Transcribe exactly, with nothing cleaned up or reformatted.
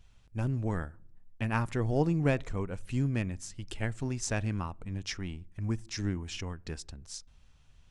None were, and after holding Redcoat a few minutes he carefully set him up in a tree and withdrew a short distance.